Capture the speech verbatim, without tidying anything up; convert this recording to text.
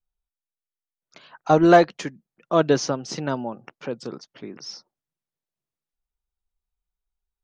I would like to order some cinnamon pretzels, please.